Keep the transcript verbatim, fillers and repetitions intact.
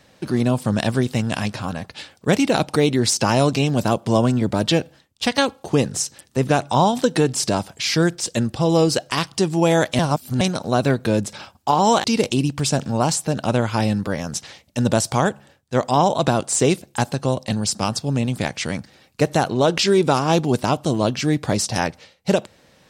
Pellegrino from Everything Iconic. Ready to upgrade your style game without blowing your budget? Check out Quince. They've got all the good stuff, shirts and polos, activewear, and fine leather goods, all fifty to eighty percent less than other high-end brands. And the best part? They're all about safe, ethical, and responsible manufacturing. Get that luxury vibe without the luxury price tag. Hit up